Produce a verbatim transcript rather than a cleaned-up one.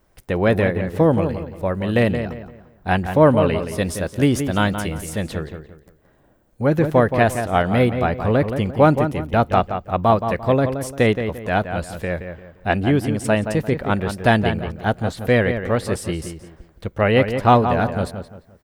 The weather informally for millennia, and formally since at least the nineteenth century. Weather forecasts are made by collecting quantitative data about the collected state of the atmosphere and using scientific understanding of atmospheric processes to project how the atmosphere